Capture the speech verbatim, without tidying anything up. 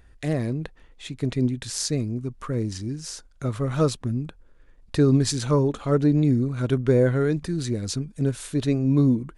and she continued to sing the praises of her husband, till Missus Holt hardly knew how to bear her enthusiasm in a fitting mood